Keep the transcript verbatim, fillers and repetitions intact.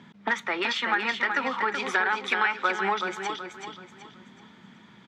В настоящий момент это выходит за рамки моих возможностей.